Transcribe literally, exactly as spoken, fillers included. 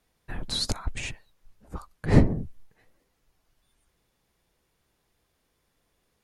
I have to stop shit. Fuck.